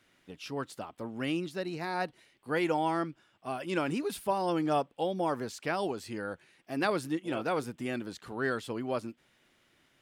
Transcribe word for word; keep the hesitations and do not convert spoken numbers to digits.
at shortstop. The range that he had, great arm, uh, you know, and he was following up. Omar Vizquel was here, and that was, you know, that was at the end of his career, so he wasn't